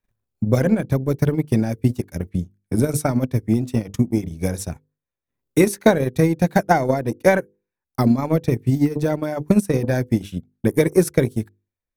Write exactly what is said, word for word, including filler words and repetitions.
Bari na tabbatar miki na fi ki ƙarfi, zan sa matafiyin can ya tuɓe rigarsa. Iskar ta yi ta kaɗawa da ƙyar, amma matafiyi ya ja mayafinsa ya dafe shi, da ƙyar iskar ke